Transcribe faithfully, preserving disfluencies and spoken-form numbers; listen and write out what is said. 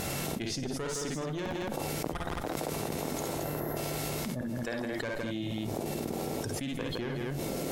You see the first signal here? And then you got the, the feedback here.